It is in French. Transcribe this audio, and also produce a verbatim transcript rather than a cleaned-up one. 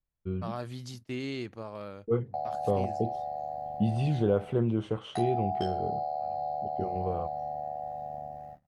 Heu, Par avidité et par, heu, ouais, par bah, en crise. fait, il se dit: «J'ai la flemme de chercher donc heu, Voilà. donc heu, on va»